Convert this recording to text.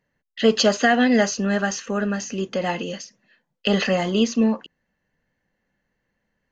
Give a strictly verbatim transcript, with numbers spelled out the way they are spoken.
Rechazaban las nuevas formas literarias, el realismo